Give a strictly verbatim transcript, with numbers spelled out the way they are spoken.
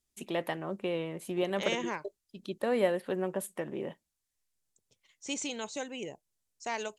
bicicleta, ¿no? Que si bien aprendiste chiquito, ya después nunca se te olvida. Sí, sí, no se olvida. O sea, lo